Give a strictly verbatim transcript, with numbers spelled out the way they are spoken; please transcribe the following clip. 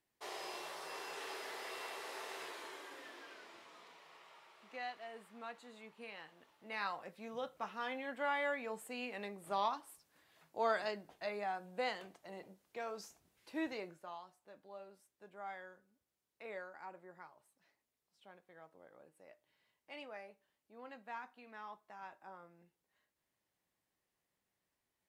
Get as much as you can. Now, if you look behind your dryer, you'll see an exhaust or a, a uh, vent, and it goes to the exhaust that blows the dryer air out of your house. I was trying to figure out the right way to say it. Anyway, you want to vacuum out that um,